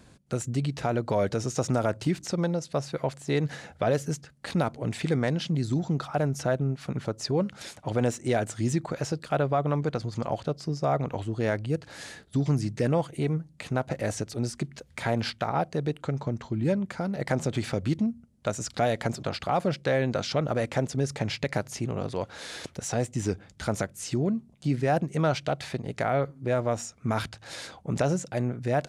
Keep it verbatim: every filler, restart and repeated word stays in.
das digitale Gold. Das ist das Narrativ zumindest, was wir oft sehen, weil es ist knapp. Und viele Menschen, die suchen gerade in Zeiten von Inflation, auch wenn es eher als Risikoasset gerade wahrgenommen wird, das muss man auch dazu sagen und auch so reagiert, suchen sie dennoch eben knappe Assets. Und es gibt keinen Staat, der Bitcoin kontrollieren kann. Er kann es natürlich verbieten. Das ist klar, er kann es unter Strafe stellen, das schon, aber er kann zumindest keinen Stecker ziehen oder so. Das heißt, diese Transaktionen, die werden immer stattfinden, egal wer was macht. Und das ist ein Wert